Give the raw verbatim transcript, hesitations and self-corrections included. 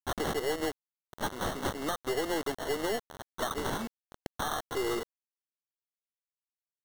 c'est Renault. C'est une marque de Renault. Donc Renault, la régie, a, euh,